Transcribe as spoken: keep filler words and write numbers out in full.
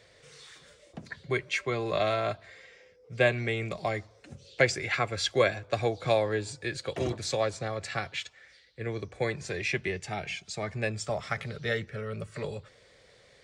which will uh, then mean that I basically have a square. The whole car is, it's got all the sides now attached in all the points that it should be attached, so I can then start hacking at the A-pillar and the floor.